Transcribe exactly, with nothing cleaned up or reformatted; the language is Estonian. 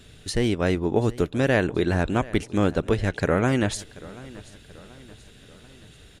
sei vaibub ohutult merel või läheb napilt mööda Põhja-Carolinast,